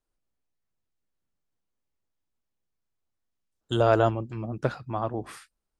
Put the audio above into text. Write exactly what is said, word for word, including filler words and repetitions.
لا لا، من- منتخب معروف.